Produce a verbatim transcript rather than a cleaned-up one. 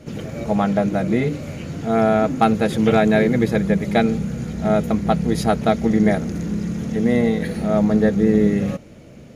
Komandan tadi, eh, Pantai Sumberanyar ini bisa dijadikan eh, tempat wisata kuliner. Ini eh, menjadi